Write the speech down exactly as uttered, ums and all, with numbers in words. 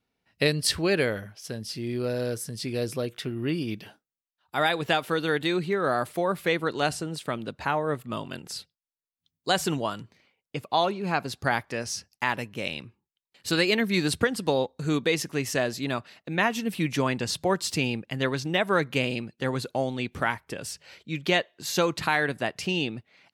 And Twitter, since you uh, since you guys like to read. All right, without further ado, here are our four favorite lessons from The Power of Moments. Lesson one, if all you have is practice, add a game. So they interview this principal who basically says, you know, imagine if you joined a sports team and there was never a game, there was only practice. You'd get so tired of that team.